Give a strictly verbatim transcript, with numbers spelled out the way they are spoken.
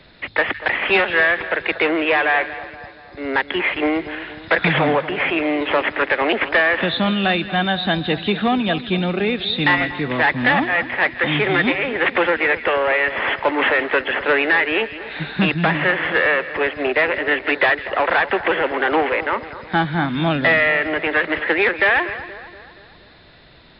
Estàs precioses perquè té un diàleg maquíssim, perquè són guapíssims els protagonistes. Que són l'Aitana Sánchez Gijón i el Keanu Reeves, si no m'equivoco, no? Exacte, exacte, així uh-huh. mateix. Després el director és, com ho sabem tots, extraordinari, i passes, eh, pues mira, és veritat, el rato pues, amb una nube, no? Uh-huh, molt bé. Eh, no tinc res més que dir-te.